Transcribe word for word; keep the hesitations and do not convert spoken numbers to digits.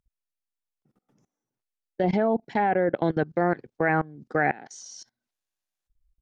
The hail pattered on the burnt brown grass.